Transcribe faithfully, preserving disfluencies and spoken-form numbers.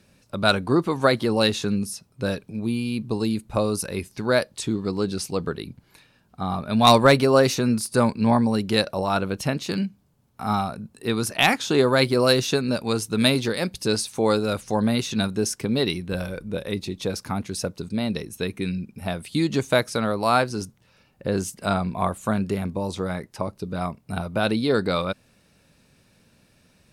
about a group of regulations that we believe pose a threat to religious liberty. Um, and while regulations don't normally get a lot of attention, uh, it was actually a regulation that was the major impetus for the formation of this committee, the, the H H S contraceptive mandates. They can have huge effects on our lives, as, as um, our friend Dan Balzerach talked about uh, about a year ago.